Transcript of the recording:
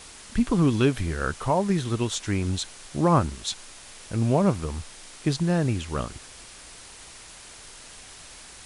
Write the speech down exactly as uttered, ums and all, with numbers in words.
People who live here call these little streams runs, and one of them is Nanny's Run.